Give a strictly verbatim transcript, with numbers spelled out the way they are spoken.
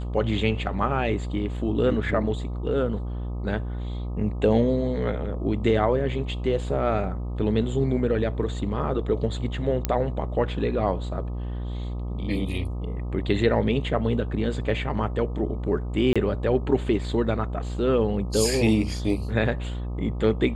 pode gente a mais, que fulano chamou ciclano, né? Então, o ideal é a gente ter essa, pelo menos um número ali aproximado para eu conseguir te montar um pacote legal, sabe? E, porque geralmente a mãe da criança quer chamar até o porteiro, até o professor da natação, então, sim, sim. Né? Então tem,